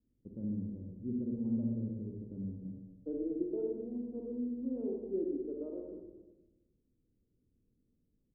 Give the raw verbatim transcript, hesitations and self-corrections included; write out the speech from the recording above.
Totalmente. Este recomandat să se totalmente. Pentru viitorii bun să nu e o piedică, dar